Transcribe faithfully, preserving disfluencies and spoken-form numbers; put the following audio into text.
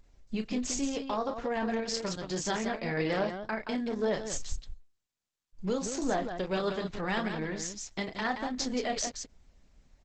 You can see all the parameters from the designer area are in the list. We'll select the relevant parameters and add them to the executable.